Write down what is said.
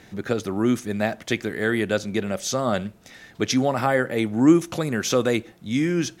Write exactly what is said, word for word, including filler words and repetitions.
because the roof in that particular area doesn't get enough sun. But you want to hire a roof cleaner. So they use